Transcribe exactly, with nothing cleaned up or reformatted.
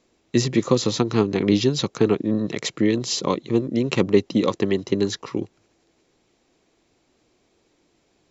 Is it because of some kind of negligence or kind of inexperience or even incapability of the maintenance crew?